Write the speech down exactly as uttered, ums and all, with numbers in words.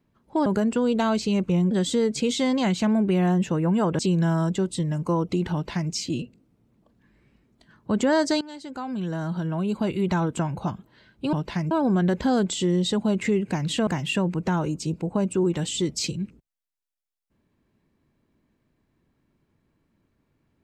或者跟注意到一些别人，或者是其实你很羡慕别人所拥有的技能，就只能够低头叹气。我觉得这应该是高敏人很容易会遇到的状况，因为因为我们的特质是会去感受感受不到以及不会注意的事情。